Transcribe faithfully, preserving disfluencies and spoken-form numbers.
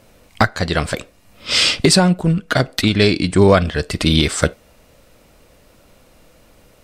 akka jiran fa'i. Isaan kun qabxiilee ijoo waan irratti xiyyeeffatu